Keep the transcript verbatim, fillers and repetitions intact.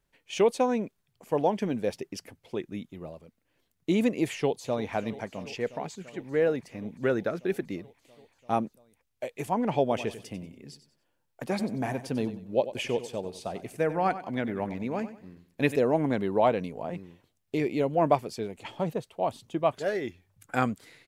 Short selling for a long-term investor is completely irrelevant. Even if short selling had an impact on share prices, which it rarely tend, rarely does, but if it did, um, if I'm going to hold my shares for ten years, it doesn't matter to me what the short sellers say. If they're right, I'm going to be wrong anyway. Mm. And if they're wrong, I'm going to be right anyway. Mm. You know, Warren Buffett says, okay, hey, that's twice, two bucks. Hey. Um,